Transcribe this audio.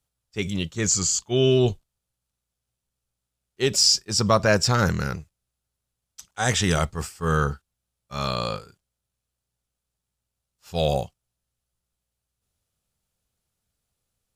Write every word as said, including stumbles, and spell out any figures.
taking your kids to school. It's it's about that time, man. Actually, I prefer uh, fall.